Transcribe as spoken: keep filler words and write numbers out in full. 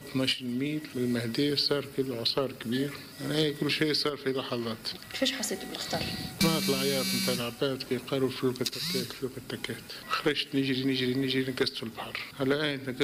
اثناشر ميل بالمهدية صار كله عصار كبير، يعني هي كل شيء صار في لحظات. كيفاش حسيتوا بالخطر؟ سمعت العياط نتاع العباد كي قالوا فلوك التكات فلوك التكات، خرجت نجري نجري نجري نكست في البحر، هلا